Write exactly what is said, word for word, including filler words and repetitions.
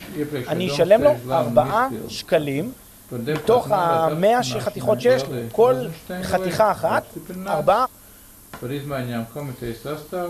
אני אשלם לו ארבעה שקלים, מתוך המאה חתיכות שיש לי, כל חתיכה אחת, ארבעה.